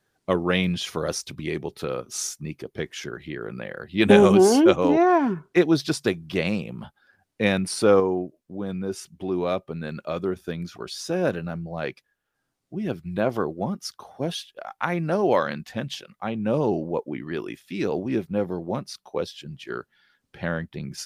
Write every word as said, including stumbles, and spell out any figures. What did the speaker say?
arranged for us to be able to sneak a picture here and there, you know? Mm-hmm. So yeah. It was just a game. And so when this blew up and then other things were said, and I'm like, we have never once questioned, I know our intention. I know what we really feel. We have never once questioned your parenting